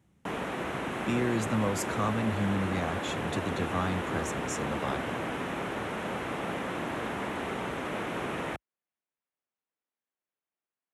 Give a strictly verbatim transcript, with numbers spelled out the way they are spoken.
Fear is the most common human reaction to the divine presence in the Bible.